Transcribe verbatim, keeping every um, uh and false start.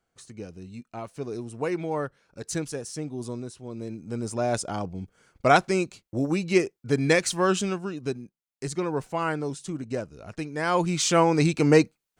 together. You, I feel it was way more attempts at singles on this one than than his last album. But I think when we get the next version of Re, the it's going to refine those two together. I think now he's shown that he can make